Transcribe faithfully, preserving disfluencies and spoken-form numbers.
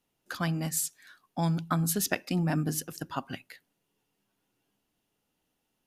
kindness on unsuspecting members of the public.